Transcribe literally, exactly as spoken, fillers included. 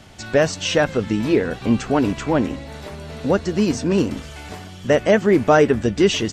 Best Chef of the Year in twenty twenty. What do these mean? That every bite of the dishes